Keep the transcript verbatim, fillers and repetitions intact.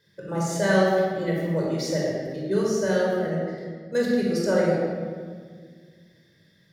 But myself, you know, from what you said of y yourself and most people starting